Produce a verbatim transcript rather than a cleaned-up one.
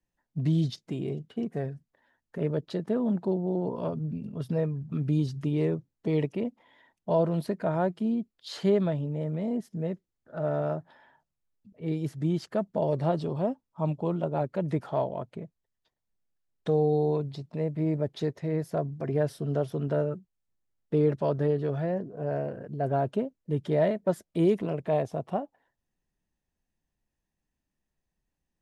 बीज दिए, ठीक है। कई बच्चे थे, उनको वो अ, उसने बीज दिए पेड़ के, और उनसे कहा कि छह महीने में इसमें अ, इ- इस बीज का पौधा जो है हमको लगा कर दिखाओ आके। तो जितने भी बच्चे थे सब बढ़िया सुंदर सुंदर पेड़ पौधे जो है अ, लगा के लेके आए। बस एक लड़का ऐसा था।